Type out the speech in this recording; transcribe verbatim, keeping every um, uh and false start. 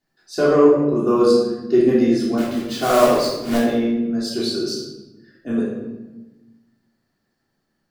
Several of those dignities went to Charles' many mistresses. In the